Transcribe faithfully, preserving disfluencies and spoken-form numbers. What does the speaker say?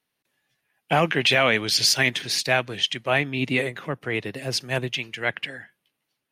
Al Gergawi was assigned to establish Dubai Media Incorporated as managing director.